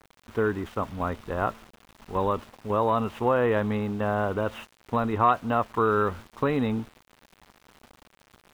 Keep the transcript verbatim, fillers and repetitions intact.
thirty, something like that. Well, it's well on its way. I mean, uh, that's plenty hot enough for cleaning.